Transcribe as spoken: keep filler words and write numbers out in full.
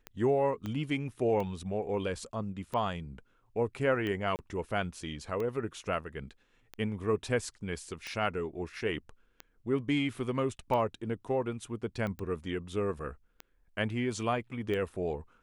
You're leaving forms more or less undefined, or carrying out your fancies, however extravagant, in grotesqueness of shadow or shape, will be for the most part in accordance with the temper of the observer, and he is likely, therefore,